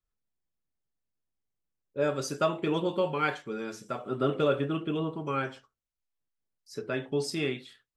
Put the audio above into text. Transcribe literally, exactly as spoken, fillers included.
É, você tá no piloto automático, né? Você tá andando pela vida no piloto automático. Você tá inconsciente.